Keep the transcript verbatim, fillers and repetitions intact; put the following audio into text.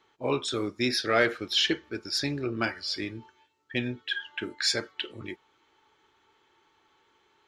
Also, these rifles ship with a single magazine, pinned to accept only